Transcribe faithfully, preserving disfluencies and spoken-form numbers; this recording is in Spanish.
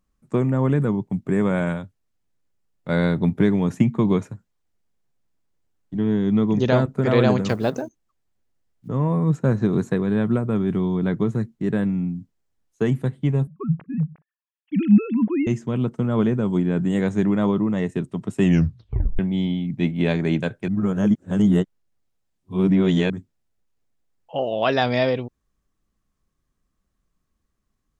toda una boleta, pues compré para, compré como cinco cosas. Y no, no Y era, compraba toda una pero era boleta, mucha pues. plata. No, o sea, se- o sea, igual era plata, pero la cosa es que eran seis fajitas, y sumarlas toda una boleta, pues y la tenía que hacer una por una y hacer todo el procedimiento. Mi, de que acreditar que era un análisis, análisis, o digo, ya. Oh, la me da vergüenza.